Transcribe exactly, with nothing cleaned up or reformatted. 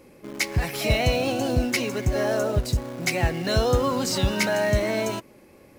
I can't be without you. God knows you're mine.